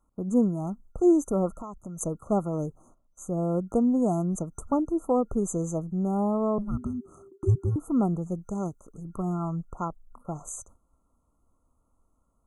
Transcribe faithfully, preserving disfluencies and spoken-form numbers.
Virginia, pleased to have caught them so cleverly, showed them the ends of twenty-four pieces of narrow ribbon peeping from under the delicately brown top crust.